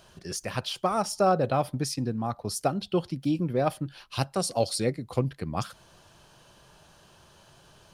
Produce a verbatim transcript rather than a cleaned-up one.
ist. Der hat Spaß da, der darf ein bisschen den Markus Stunt durch die Gegend werfen, hat das auch sehr gekonnt gemacht.